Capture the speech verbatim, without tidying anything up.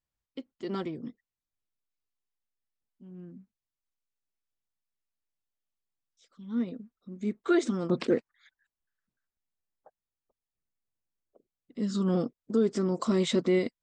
えってなるよね。うん。聞かないよ。びっくりしたもんだって。え、その、ドイツの会社で